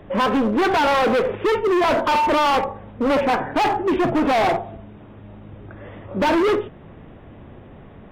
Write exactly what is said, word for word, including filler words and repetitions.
تقیه برای فکری از افراد مشخص میشه کجاست. در یک